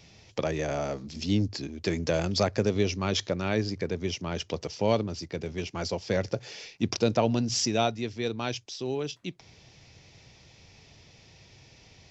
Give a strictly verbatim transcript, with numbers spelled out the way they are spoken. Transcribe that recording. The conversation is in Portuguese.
para aí há vinte, trinta anos, há cada vez mais canais e cada vez mais plataformas e cada vez mais oferta e, portanto, há uma necessidade de haver mais pessoas e